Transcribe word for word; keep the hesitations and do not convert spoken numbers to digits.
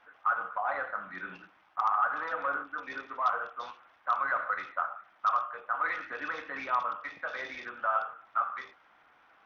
அது பாயசம் விருந்து. அதுவே மருந்தும் விருந்துமா இருக்கும். தமிழ் அப்படித்தான். நமக்கு தமிழின் பெருமை தெரியாமல் பித்த வேதி இருந்தால் நம்